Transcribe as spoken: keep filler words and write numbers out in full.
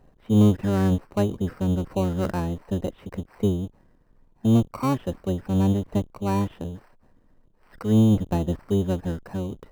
She moved her arm slightly from before her eyes so that she could see, and looked cautiously from under thick lashes, screened by the sleeve of her coat.